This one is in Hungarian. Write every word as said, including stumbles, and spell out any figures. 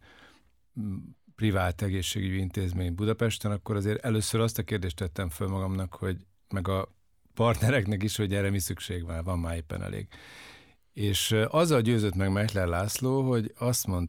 privát egészségügyi intézmény Budapesten, akkor azért először azt a kérdést tettem föl magamnak, hogy meg a partnereknek is, hogy erre mi szükség van, van már éppen elég. És azzal győzött meg Mechler László, hogy azt mondta,